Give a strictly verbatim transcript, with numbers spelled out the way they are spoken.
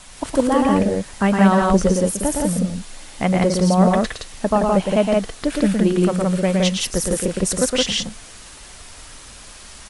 Of the latter, I now possess a specimen, and it is marked about the head differently from French specific description.